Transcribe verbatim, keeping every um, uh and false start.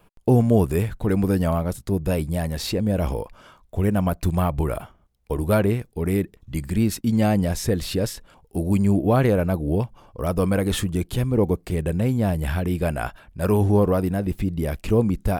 Ũmũthĩ kũrĩ mũthenya wa gatatũ thaa inyanya cia mĩaraho kũrĩ na matu ma mbura. Ũrugarĩ ũrĩ degrees inyanya Celsius, ũgunyu wa rĩera naguo ũrathomera gĩcunjĩ kĩa mĩrongo kenda na inyanya harĩ igana na rũhuho rũrathiĩ na thibindi ya kilomita